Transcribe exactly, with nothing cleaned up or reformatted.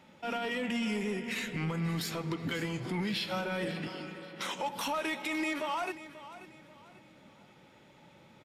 मनु सब करी तू इशारा ओ खर किन्नी वार